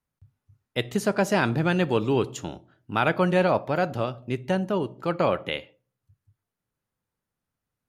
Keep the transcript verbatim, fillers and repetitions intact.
ଏଥିସକାଶେ ଆମ୍ଭେମାନେ ବୋଲୁଅଛୁଁ, ମାରକଣ୍ଡିଆର ଅପରାଧ ନିତାନ୍ତ ଉତ୍କଟ ଅଟେ ।